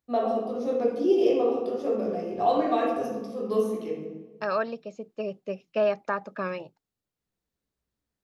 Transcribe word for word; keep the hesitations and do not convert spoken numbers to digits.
ما باحط له شوربة كتير، يا إمّا باحط له شوربة قليل، عمري ما عرفت أضبطه في النُص كده. أقول لِك يا ستي التكاية بتاعته كمان.